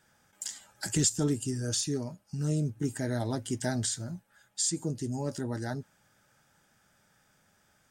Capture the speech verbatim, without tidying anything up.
Aquesta liquidació no implicarà la quitança si continua treballant.